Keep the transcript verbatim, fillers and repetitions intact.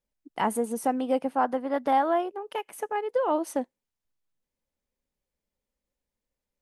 Às vezes a sua amiga quer falar da vida dela e não quer que seu marido ouça.